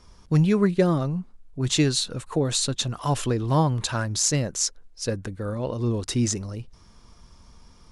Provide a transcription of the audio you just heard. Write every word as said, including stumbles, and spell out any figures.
"When you were young, which is, of course, such an awfully long time since," said the girl, a little teasingly.